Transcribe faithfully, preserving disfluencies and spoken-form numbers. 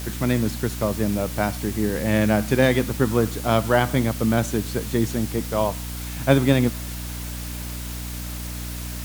My name is Chris Causey. I'm the pastor here, and uh, today I get the privilege of wrapping up a message that Jason kicked off at the beginning of